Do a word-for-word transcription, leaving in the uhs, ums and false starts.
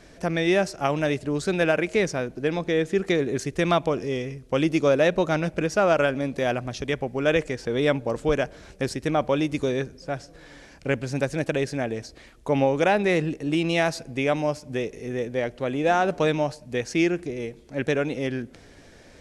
Estas medidas a una distribución de la riqueza. Tenemos que decir que el sistema eh, político de la época no expresaba realmente a las mayorías populares que se veían por fuera del sistema político y de esas representaciones tradicionales. Como grandes líneas, digamos, de, de, de actualidad, podemos decir que el, peron, el,